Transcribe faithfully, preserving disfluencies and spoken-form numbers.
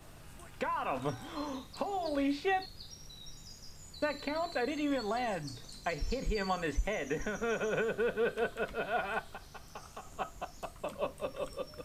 Got him! Holy shit! That counts? I didn't even land. I hit him on his head.